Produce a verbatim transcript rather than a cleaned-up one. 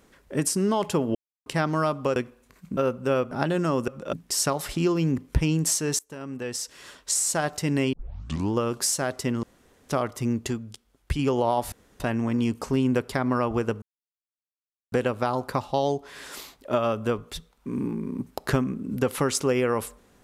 It's not a camera, but a, uh, the, I don't know, the self-healing paint system, this satinate look, satin starting to peel off, and when you clean the camera with a bit of alcohol, uh, the, um, com the first layer of